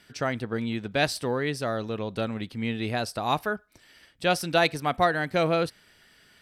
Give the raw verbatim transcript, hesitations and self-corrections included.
trying to bring you the best stories our little Dunwoody community has to offer. Justin Dyke is my partner and co-host.